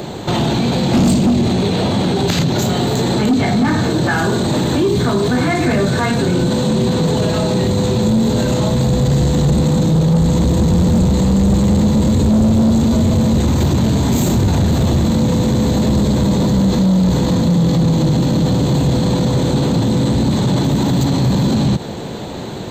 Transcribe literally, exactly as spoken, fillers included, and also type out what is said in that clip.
請緊握扶手 ，Please hold the handrail tightly。